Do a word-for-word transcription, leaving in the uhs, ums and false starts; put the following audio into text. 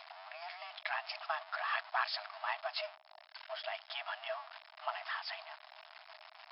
कुरियरले ट्रान्जिटमा ग्राहक पार्सल गुमाएपछि उसलाई के भन्ने हो मलाई थाहा छैन।